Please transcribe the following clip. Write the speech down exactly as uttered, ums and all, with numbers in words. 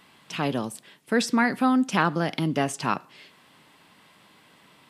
titles for smartphone, tablet, and desktop.